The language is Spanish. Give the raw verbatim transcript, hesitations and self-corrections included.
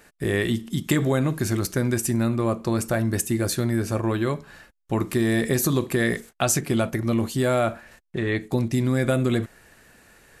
Eh, y, y qué bueno que se lo estén destinando a toda esta investigación y desarrollo, porque esto es lo que hace que la tecnología eh, continúe dándole